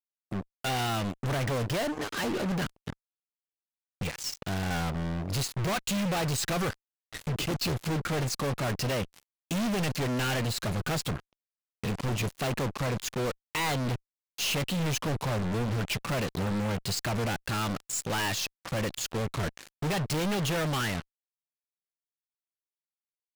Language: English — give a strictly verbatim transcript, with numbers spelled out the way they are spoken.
Um, would I go again? I, I would not. Yes. Um, just brought to you by Discover. Get your food credit scorecard today, even if you're not a Discover customer. It includes your FICO credit score, and checking your scorecard won't hurt your credit. Learn more at discover.com slash credit scorecard. We got Daniel Jeremiah